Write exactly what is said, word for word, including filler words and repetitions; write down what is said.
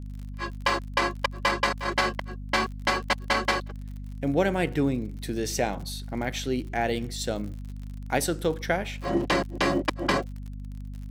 And what am I doing to the sounds? I'm actually adding some isotope trash.